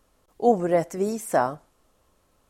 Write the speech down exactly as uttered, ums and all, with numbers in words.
orättvisa